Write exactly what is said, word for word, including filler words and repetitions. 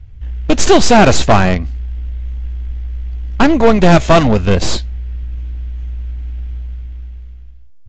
but still satisfying. I'm going to have fun with this.